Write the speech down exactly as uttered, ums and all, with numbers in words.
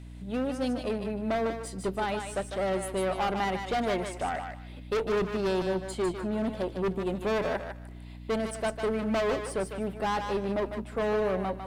using a remote device such as their automatic generator start, it would be able to communicate with the inverter. Then it's got the remote, so if you've got a remote control or remote